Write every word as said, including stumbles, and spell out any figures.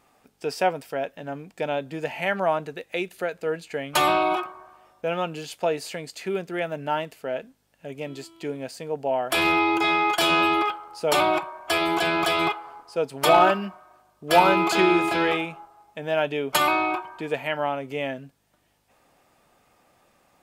the seventh fret, and I'm gonna do the hammer on to the eighth fret, third string. Then I'm gonna just play strings two and three on the ninth fret. Again, just doing a single bar. So, so it's one, one, two, three, and then I do do the hammer on again.